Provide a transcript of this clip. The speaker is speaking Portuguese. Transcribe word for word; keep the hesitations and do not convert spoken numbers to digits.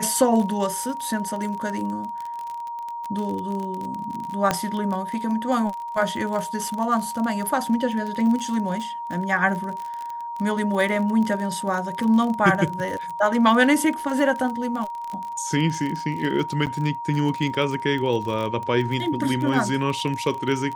só o doce, tu sentes ali um bocadinho do, do, do ácido do limão e fica muito bom. Eu, acho, eu gosto desse balanço também. Eu faço muitas vezes, eu tenho muitos limões, a minha árvore, o meu limoeiro é muito abençoado, aquilo não para de de dar limão. Eu nem sei o que fazer a tanto limão. Sim, sim, sim. Eu, eu também tenho, tenho um aqui em casa que é igual, dá, dá para aí É vinte limões e impressionante. nós somos só três aqui.